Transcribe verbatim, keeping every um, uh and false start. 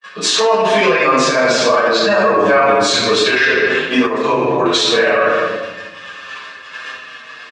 But strong feeling unsatisfied is never without its superstition, either of hope or despair.